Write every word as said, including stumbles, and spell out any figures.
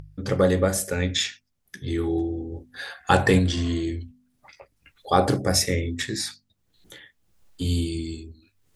Eu trabalhei bastante. Eu atendi quatro pacientes e